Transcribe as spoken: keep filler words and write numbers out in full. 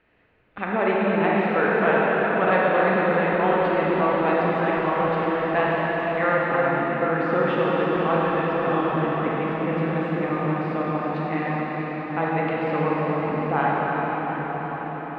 I'm not even an expert, but what I've learned in psychology and developmental psychology, like that's terrifying for social and cognitive development. Like these kids are missing out on so much, and I think it's so important that